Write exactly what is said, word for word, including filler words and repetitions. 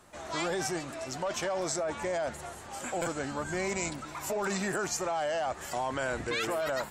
Raising as much hell as I can over the remaining forty years that I have. Amen, baby. Try to